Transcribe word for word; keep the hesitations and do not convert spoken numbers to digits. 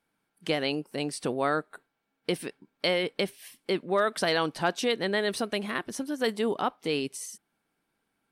getting things to work. If it, if it works, I don't touch it. And then if something happens, sometimes I do updates